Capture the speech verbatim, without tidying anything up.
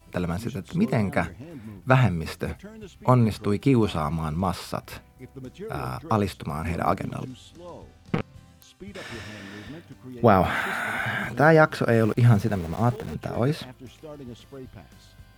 ihmettelemään sitä, että mitenkä vähemmistö onnistui kiusaamaan massat ää, alistumaan heidän agendalle. Wow. Tämä jakso ei ollut ihan sitä, mitä mä ajattelin, että tämä olisi.